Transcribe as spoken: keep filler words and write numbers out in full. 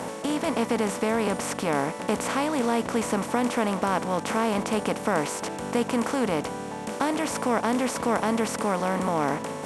Even if it is very obscure, it's highly likely some front-running bot will try and take it first, they concluded. Underscore underscore underscore learn more.